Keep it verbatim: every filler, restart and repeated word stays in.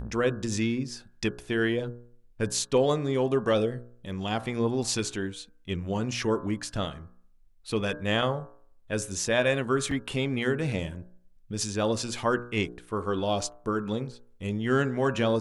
dread disease, diphtheria, had stolen the older brother and laughing little sisters in one short week's time, so that now, as the sad anniversary came nearer to hand, Missus Ellis's heart ached for her lost birdlings and yearned more jealously